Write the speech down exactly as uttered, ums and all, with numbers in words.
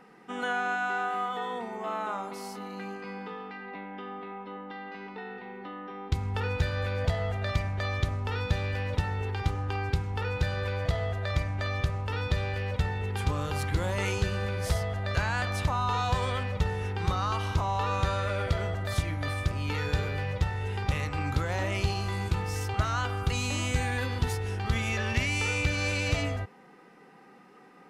Now I see twas grace that taught my heart to fear, and grace my fears relieved.